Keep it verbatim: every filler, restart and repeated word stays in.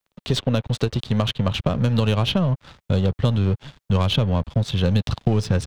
qu'est-ce qu'on a constaté qui marche, qui marche pas, même dans les rachats. Hein. Euh, y a plein de, de rachats, bon après on sait jamais trop, c'est assez